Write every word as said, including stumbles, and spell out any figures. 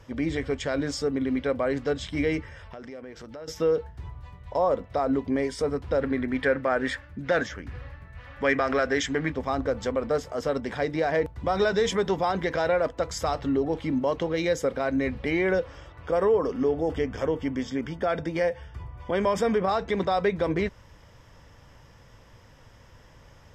के बीच एक सौ छियालीस मिलीमीटर बारिश दर्ज की गई। हल्दिया में एक सौ दस और ताल्लुक में सतहत्तर मिलीमीटर बारिश दर्ज हुई। वहीं बांग्लादेश में भी तूफान का जबरदस्त असर दिखाई दिया है। बांग्लादेश में तूफान के कारण अब तक सात लोगों की मौत हो गई है। सरकार ने डेढ़ करोड़ लोगों के घरों की बिजली भी काट दी है। वहीं मौसम विभाग के मुताबिक गंभीर